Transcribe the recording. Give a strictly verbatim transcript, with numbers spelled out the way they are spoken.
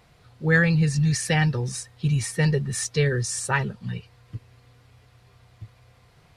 Wearing his new sandals, he descended the stairs silently.